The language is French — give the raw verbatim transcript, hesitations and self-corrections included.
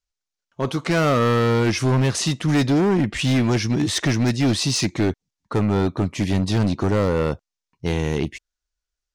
En tout cas, euh, je vous remercie tous les deux. Et puis moi, je me, ce que je me dis aussi, c'est que comme euh, comme tu viens de dire, Nicolas, euh, et, et puis